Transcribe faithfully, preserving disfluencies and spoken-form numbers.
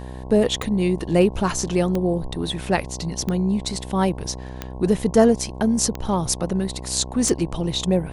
birch canoe that lay placidly on the water was reflected in its minutest fibres with a fidelity unsurpassed by the most exquisitely polished mirror.